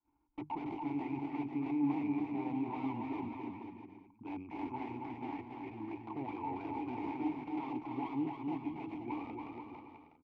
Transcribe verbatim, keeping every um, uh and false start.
A questioning city may form welcome, then shrank back in recoil as the street felt one as it were.